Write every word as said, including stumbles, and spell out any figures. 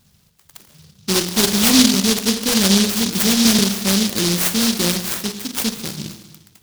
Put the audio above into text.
Le programme veut regrouper la musique germanophone et le schlager sous toutes ses formes.